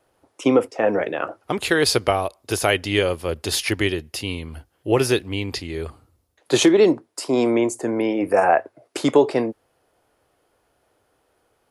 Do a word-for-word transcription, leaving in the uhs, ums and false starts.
team of ten right now. I'm curious about this idea of a distributed team. What does it mean to you? Distributed team means to me that people can